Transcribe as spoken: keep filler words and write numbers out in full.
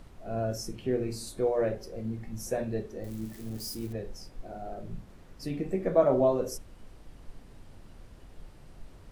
uh, securely store it, and you can send it and you can receive it. Um, so you can think about a wallet